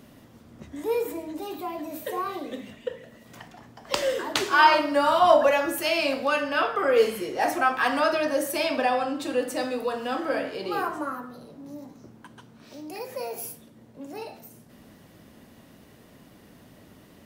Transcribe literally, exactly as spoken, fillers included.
Listen, they are the same. I know, but I'm saying, what number is it? That's what I'm. I know they're the same, but I want you to tell me what number it is. Well, Mommy, this is this.